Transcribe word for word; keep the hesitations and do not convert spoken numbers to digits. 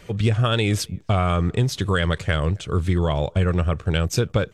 Bihani's um, Instagram account, or Viral, I don't know how to pronounce it, but